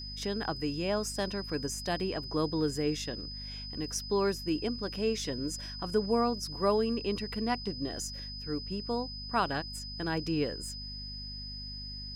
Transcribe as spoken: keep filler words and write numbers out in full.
of the Yale Center for the Study of Globalization and explores the implications of the world's growing interconnectedness through people, products, and ideas.